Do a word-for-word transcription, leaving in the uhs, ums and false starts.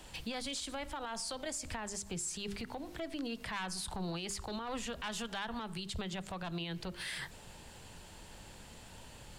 E a gente vai falar sobre esse caso específico e como prevenir casos como esse, como ajudar uma vítima de afogamento